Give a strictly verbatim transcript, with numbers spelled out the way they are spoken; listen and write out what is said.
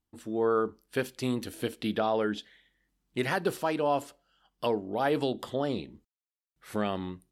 for fifteen to fifty dollars. It had to fight off a rival claim from